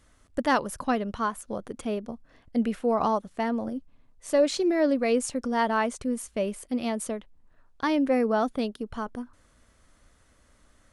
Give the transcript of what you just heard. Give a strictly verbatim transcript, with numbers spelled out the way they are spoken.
But that was quite impossible at the table, and before all the family, so she merely raised her glad eyes to his face and answered, "I am very well, thank you, Papa."